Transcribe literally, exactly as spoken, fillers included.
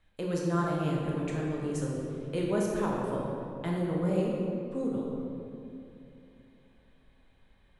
It was not a hand that would tremble easily. It was powerful, and in a way, brutal.